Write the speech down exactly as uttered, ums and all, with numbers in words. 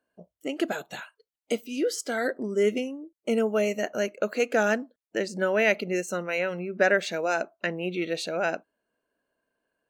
Think about that. If you start living in a way that like, okay, God, there's no way I can do this on my own. You better show up. I need you to show up.